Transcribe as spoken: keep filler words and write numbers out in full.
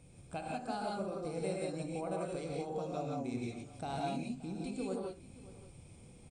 కట్న కానుకలు తేలేదని కోడలిపై కోపంగా ఉండేది. కానీ ఇంటికి